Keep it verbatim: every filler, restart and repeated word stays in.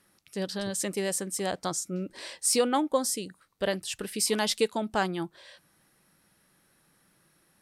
ter Sim. sentido essa necessidade. Então, se, se eu não consigo, perante os profissionais que acompanham,